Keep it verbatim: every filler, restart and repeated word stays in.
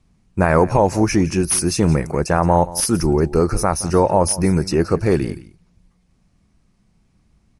奶油泡芙是一只雌性美国家猫，饲主为德克萨斯州奥斯汀的杰克佩里。